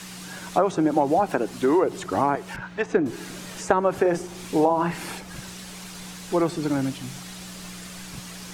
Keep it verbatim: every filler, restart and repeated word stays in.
I also met my wife at it. Do it, it's great. Listen, Summerfest, life. What else was I going to mention?